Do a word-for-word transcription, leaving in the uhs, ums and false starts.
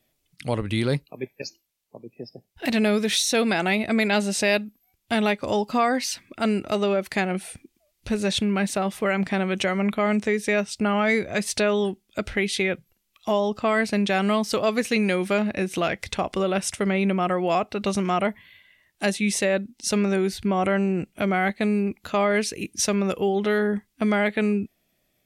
What about you, Lee? I'll be pissed. I'll be pissed. I don't know. There's so many. I mean, as I said, I like all cars, and although I've kind of positioned myself where I'm kind of a German car enthusiast now, I still appreciate all cars in general. So obviously Nova is like top of the list for me no matter what. It doesn't matter. As you said, some of those modern American cars, some of the older American